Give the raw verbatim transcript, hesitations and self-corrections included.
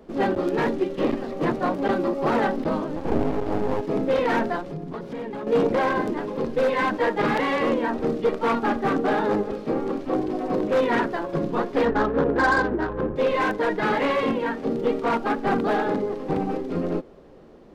Dando nas pequenas, me assaltando corações. Pirata, você não me engana, pirata da areia de Copacabana. Pirata, você não me engana, pirata da areia de Copacabana.